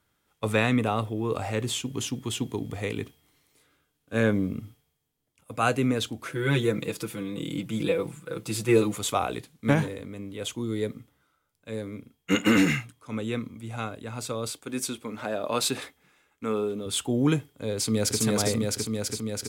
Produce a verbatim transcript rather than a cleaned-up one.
at være i mit eget hoved og have det super, super, super ubehageligt. Øhm, og bare det med at skulle køre hjem efterfølgende i bil er jo, er jo decideret uforsvarligt, men, ja. øh, men jeg skulle jo hjem. Øhm, kommer hjem, vi har, jeg har så også, på det tidspunkt har jeg også noget, noget skole, øh, som jeg skal som tage mig af, som jeg skal, som jeg skal, som jeg skal,